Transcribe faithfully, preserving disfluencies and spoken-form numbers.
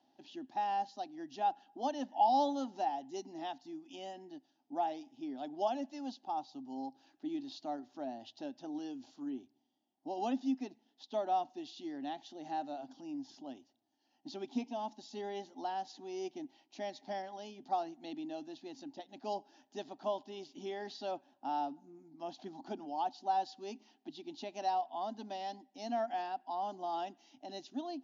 if it's your past, like your job, what if all of that didn't have to end right here? Like, what if it was possible for you to start fresh, to, to live free? Well, what if you could start off this year and actually have a, a clean slate? And so we kicked off the series last week, and transparently, you probably maybe know this, we had some technical difficulties here, so uh, most people couldn't watch last week, but you can check it out on demand in our app online, and it's really